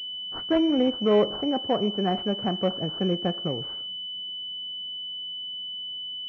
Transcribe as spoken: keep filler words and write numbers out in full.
Springleaf Road, Singapore International Campus and Seletar Close.